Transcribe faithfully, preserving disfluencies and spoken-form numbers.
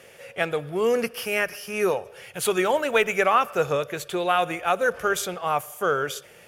and the wound can't heal. And so the only way to get off the hook is to allow the other person off first